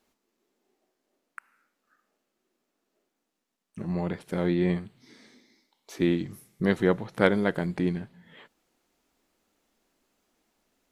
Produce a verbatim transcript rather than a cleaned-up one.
Amor, está bien. Sí, me fui a apostar en la cantina.